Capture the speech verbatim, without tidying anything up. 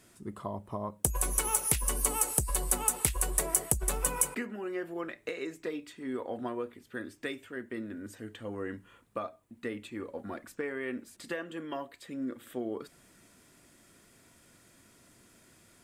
the car park. Good morning everyone, it is day two of my work experience. Day three I've been in this hotel room, but day two of my experience. Today I'm doing marketing for